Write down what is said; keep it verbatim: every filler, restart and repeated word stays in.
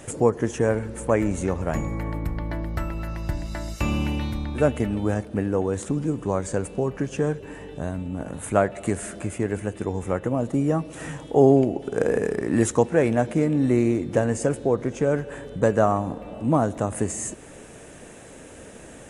f'portraiture f'pajjiżi oħrajn. Dan kien wieħed mill-ewwel studju dwar self-portraiture fl-art kif kif jirrifletti ruħu fl-arti Maltija u li skoprejna kien li dan is-self-portraiture beda Malta fis